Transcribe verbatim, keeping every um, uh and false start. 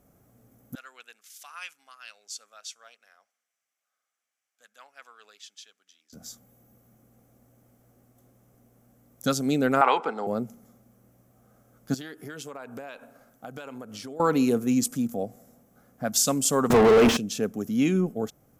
that are within five miles of us right now that don't have a relationship with Jesus. Doesn't mean they're not open to one. Because here, here's what I'd bet. I'd bet a majority of these people have some sort of a relationship with you or